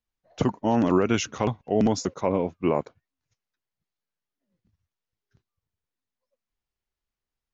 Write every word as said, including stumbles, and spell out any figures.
Took on a reddish color, almost the color of blood.